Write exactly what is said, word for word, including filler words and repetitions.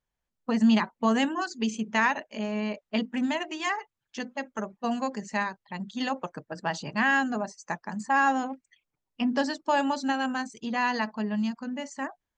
Pues mira, podemos visitar eh, el primer día, yo te propongo que sea tranquilo porque pues vas llegando, vas a estar cansado. Entonces podemos nada más ir a la Colonia Condesa